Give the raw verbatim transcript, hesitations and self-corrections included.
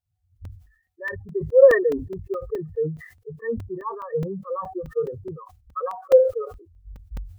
La arquitectura del edificio Kelsey está inspirada en un palacio florentino, Palazzo de Ortiz.